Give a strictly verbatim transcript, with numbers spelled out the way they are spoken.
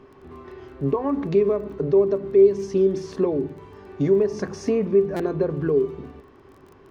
Don't give up though the pace seems slow. You may succeed with another blow.